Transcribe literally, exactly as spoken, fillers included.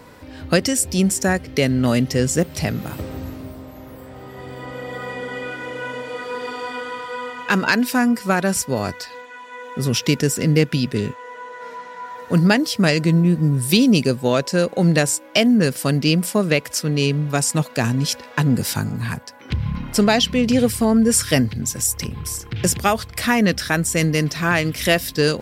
Heute ist Dienstag, der neunte September. Am Anfang war das Wort. So steht es in der Bibel. Und manchmal genügen wenige Worte, um das Ende von dem vorwegzunehmen, was noch gar nicht angefangen hat. Zum Beispiel die Reform des Rentensystems. Es braucht keine transzendentalen Kräfte,